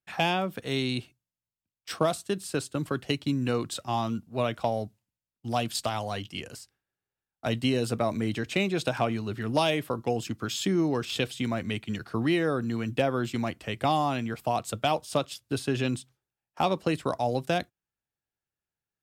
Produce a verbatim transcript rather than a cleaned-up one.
have a trusted system for taking notes on what I call lifestyle ideas. Ideas about major changes to how you live your life, or goals you pursue, or shifts you might make in your career, or new endeavors you might take on, and your thoughts about such decisions. Have a place where all of that